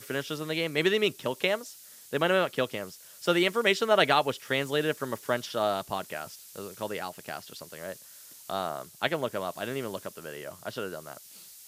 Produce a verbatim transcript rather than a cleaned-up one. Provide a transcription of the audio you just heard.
finishers in the game. Maybe they mean kill cams. They might have been about kill cams. So the information that I got was translated from a French uh, podcast. It was called the AlphaCast or something, right? Um, I can look them up. I didn't even look up the video. I should have done that.